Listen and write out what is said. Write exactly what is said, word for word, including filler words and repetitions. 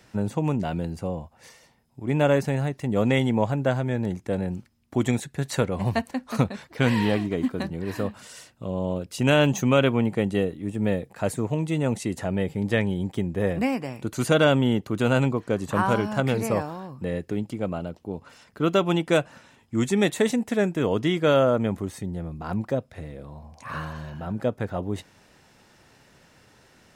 소문 나면서 우리나라에서는 하여튼 연예인이 뭐 한다 하면은 일단은 보증 수표처럼 그런 이야기가 있거든요. 그래서 어, 지난 주말에 보니까 이제 요즘에 가수 홍진영 씨 자매 굉장히 인기인데 또 두 사람이 도전하는 것까지 전파를 아, 타면서 네, 또 인기가 많았고 그러다 보니까 요즘에 최신 트렌드 어디 가면 볼 수 있냐면 맘카페예요. 아. 네, 맘카페 가보시.